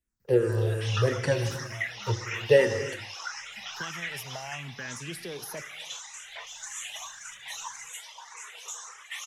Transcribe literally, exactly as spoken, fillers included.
Uh, American Dad. Pleasure is mine, Ben. So just a sec.